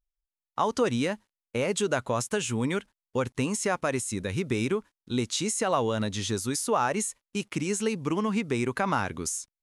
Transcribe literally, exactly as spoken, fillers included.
Autoria: Édio da Costa Júnior, Hortência Aparecida Ribeiro, Letícia Lauana de Jesus Soares e Crisley Bruno Ribeiro Camargos.